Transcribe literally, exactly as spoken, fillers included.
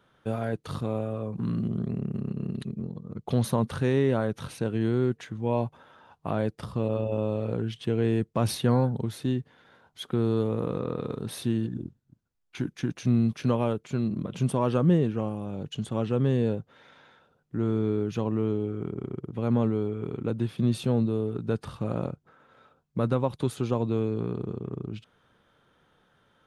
à être euh, hum, concentré, à être sérieux, tu vois, à être, euh, je dirais, patient aussi. Parce que euh, si tu, tu, tu, n- tu n'auras, tu, n- bah, tu ne sauras jamais, genre, euh, tu ne sauras jamais euh, le, genre le, vraiment le, la définition de, d'être, euh, bah, d'avoir tout ce genre de,